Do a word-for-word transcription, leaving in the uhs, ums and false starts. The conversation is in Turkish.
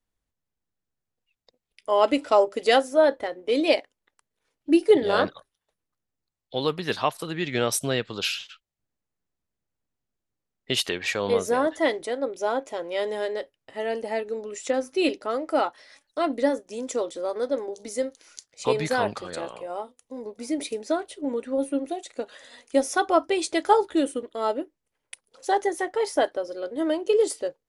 Abi kalkacağız zaten deli. Bir gün lan. Yani olabilir. Haftada bir gün aslında yapılır. Hiç de bir şey E olmaz yani. zaten canım zaten yani hani herhalde her gün buluşacağız değil kanka. Ama biraz dinç olacağız anladın mı? Bu bizim Tabii şeyimizi kanka artıracak ya. ya. Hı, Bu bizim şeyimizi artıracak, motivasyonumuzu artıracak. Ya sabah beşte kalkıyorsun abi. Zaten sen kaç saatte hazırlanıyorsun? Hemen gelirsin.